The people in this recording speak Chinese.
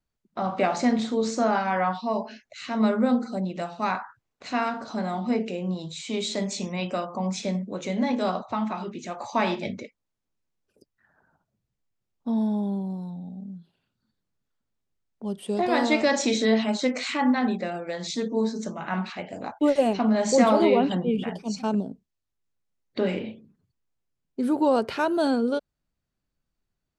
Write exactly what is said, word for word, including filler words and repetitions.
呃表现出色啊，然后他们认可你的话，他可能会给你去申请那个工签。我觉得那个方法会比较快一点点。哦，我觉当然，这得个其实还是看那里的人事部是怎么安排的啦，他对，们的我觉得效率很完全也是难讲。看他们。对。如果他们乐。